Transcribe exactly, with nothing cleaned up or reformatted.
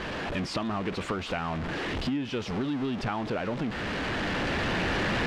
and somehow gets a first down. He is just really, really talented. I don't think